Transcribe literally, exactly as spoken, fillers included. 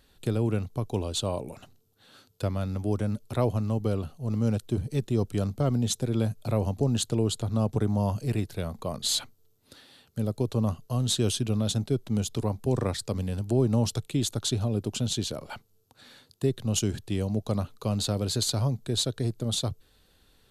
kelle uuden pakolaisaallon. Tämän vuoden rauhan Nobel on myönnetty Etiopian pääministerille rauhanponnisteluista naapurimaa Eritrean kanssa. Meillä kotona ansiosidonnaisen työttömyysturvan porrastaminen voi nousta kiistaksi hallituksen sisällä. Teknos-yhtiö on mukana kansainvälisessä hankkeessa kehittämässä